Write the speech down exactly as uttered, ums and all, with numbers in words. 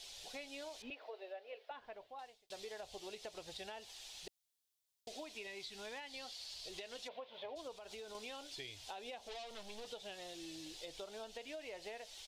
Eugenio, hijo de Daniel Pájaro Juárez, que también era futbolista profesional de Jujuy, tiene diecinueve años. El de anoche fue su segundo partido en Unión. Sí. Había jugado unos minutos en el, el torneo anterior y ayer